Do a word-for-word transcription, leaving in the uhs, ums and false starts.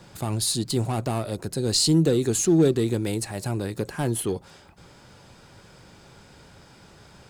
方式，进化到呃这个新的一个数位的一个媒材上的一个探索。